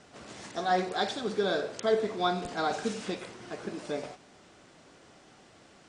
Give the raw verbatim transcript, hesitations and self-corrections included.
And I actually was going to try to pick one, and I couldn't pick, I couldn't think.